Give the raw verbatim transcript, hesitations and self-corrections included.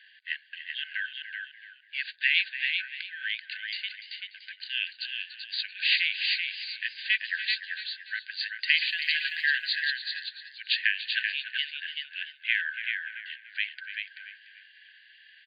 If they think Greek associations and figures, representations and appearances, which has been in the air,